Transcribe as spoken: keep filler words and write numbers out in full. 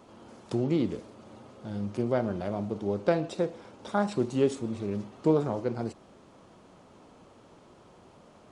独立的，嗯，跟外面来往不多，但这他所接触的那些人多多少少跟他的